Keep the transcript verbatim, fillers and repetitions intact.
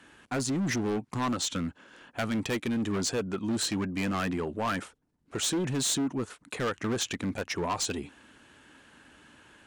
As usual, Coniston, having taken into his head that Lucy would be an ideal wife, pursued his suit with characteristic impetuosity.